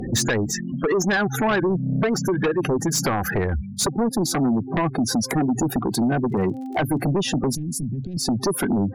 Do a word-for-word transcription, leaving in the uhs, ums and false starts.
estate, but is now thriving thanks to the dedicated staff here. Supporting someone with Parkinson's can be difficult to navigate, as the condition presents them differently